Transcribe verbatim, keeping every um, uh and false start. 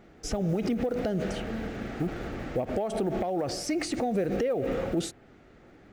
são muito importantes. O apóstolo Paulo, assim que se converteu, os